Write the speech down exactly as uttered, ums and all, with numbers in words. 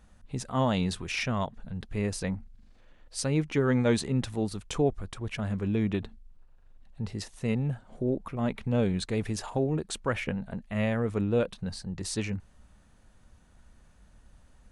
His eyes were sharp and piercing, save during those intervals of torpor to which I have alluded, and his thin, hawk-like nose gave his whole expression an air of alertness and decision.